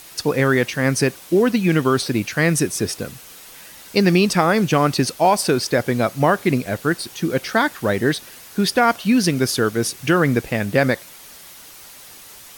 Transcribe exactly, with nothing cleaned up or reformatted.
area transit or the university transit system. In the meantime, Jaunt is also stepping up marketing efforts to attract riders who stopped using the service during the pandemic.